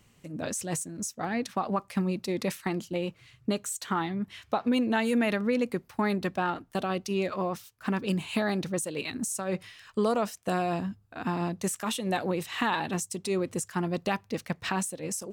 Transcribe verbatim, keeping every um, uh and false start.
those lessons, right? What what can we do differently next time? But I mean, now you made a really good point about that idea of kind of inherent resilience. So a lot of the uh, discussion that we've had has to do with this kind of adaptive capacity. So